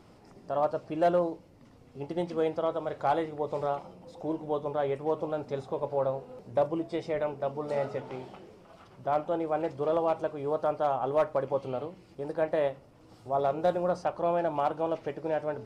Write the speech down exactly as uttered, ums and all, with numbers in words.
తర్వాత పిల్లలు ఇంటి నుంచి పోయిన తర్వాత మరి కాలేజీకి పోతుండ్రా, స్కూల్కి పోతుండ్రా, ఎటు పోతుండ్రని తెలుసుకోకపోవడం, డబ్బులు ఇచ్చేసేయడం, డబ్బులు అని చెప్పి దాంతో ఇవన్నీ దురలవాట్లకు యువత అంతా అలవాటు పడిపోతున్నారు. ఎందుకంటే వాళ్ళందరినీ కూడా సక్రమమైన మార్గంలో పెట్టుకునేటువంటి